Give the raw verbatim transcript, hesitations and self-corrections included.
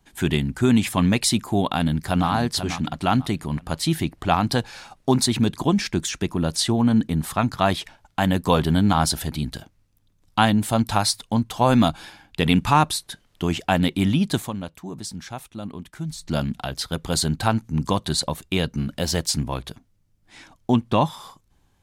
für den König von Mexiko einen Kanal zwischen Atlantik und Pazifik plante und sich mit Grundstücksspekulationen in Frankreich eine goldene Nase verdiente. Ein Phantast und Träumer, der den Papst durch eine Elite von Naturwissenschaftlern und Künstlern als Repräsentanten Gottes auf Erden ersetzen wollte. Und doch